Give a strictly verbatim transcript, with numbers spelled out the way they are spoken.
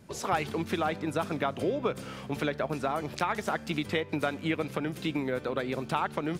ausreicht, um vielleicht in Sachen Garderobe und vielleicht auch in Sachen Tagesaktivitäten dann ihren vernünftigen oder ihren Tag vernünftig